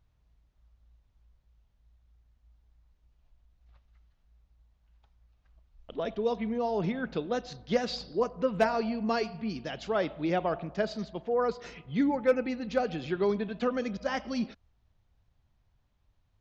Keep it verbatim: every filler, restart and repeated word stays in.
I'd like to welcome you all here to Let's Guess What the Value Might Be. That's right, we have our contestants before us. You are going to be the judges. You're going to determine exactly